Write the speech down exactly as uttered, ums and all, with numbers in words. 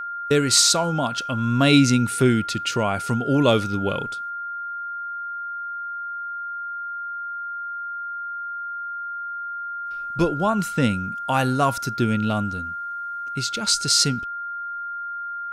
There is so much amazing food to try from all over the world. But one thing I love to do in London is just to simply